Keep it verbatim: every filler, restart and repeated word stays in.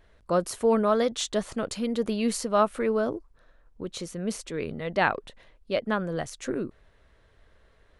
God's foreknowledge doth not hinder the use of our free will, which is a mystery, no doubt, yet none the less true.